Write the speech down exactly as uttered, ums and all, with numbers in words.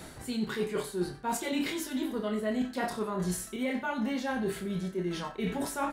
C'est une précurseuse, parce qu'elle écrit ce livre dans les années quatre-vingt-dix, et elle parle déjà de fluidité des gens. Et pour ça,